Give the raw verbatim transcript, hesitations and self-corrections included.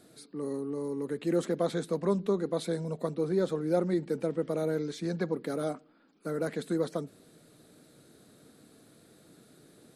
Lo, lo, lo que quiero es que pase esto pronto, que pase en unos cuantos días, olvidarme e intentar preparar el siguiente, porque ahora la verdad es que estoy bastante...